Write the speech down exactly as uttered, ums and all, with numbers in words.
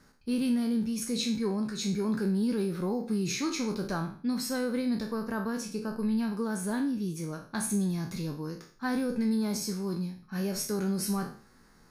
Ирина олимпийская чемпионка, чемпионка мира, Европы и еще чего-то там. Но в свое время такой акробатики, как у меня, в глаза не видела. А с меня требует. Орет на меня сегодня. А я в сторону смотрю.